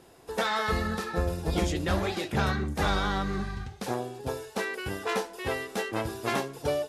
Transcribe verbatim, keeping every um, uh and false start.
from. You should know where you come from.